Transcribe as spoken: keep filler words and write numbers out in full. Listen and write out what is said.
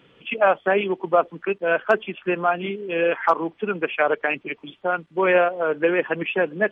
ئاسایی وەکو باسم کرد خەڵکی سلێمانی حەڕووکترن لە شارەکانی کوردستان بۆیە لەوێ هەمیشە